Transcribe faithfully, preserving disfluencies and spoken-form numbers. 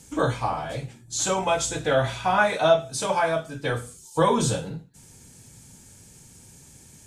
super high, so much that they're high up, so high up that they're frozen.